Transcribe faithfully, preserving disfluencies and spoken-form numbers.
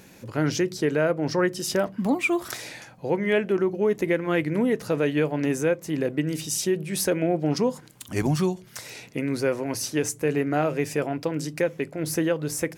Bringer qui est là. Bonjour Laetitia. Bonjour. Romuald Delegros est également avec nous. Il est travailleur en ESAT. Il a bénéficié du S A M O. Bonjour. Et bonjour. Et nous avons aussi Estelle Aymar, référente handicap et conseillère de secteur